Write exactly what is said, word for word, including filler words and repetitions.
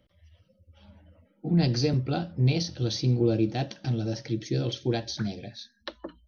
Un exemple n'és la singularitat en la descripció dels forats negres.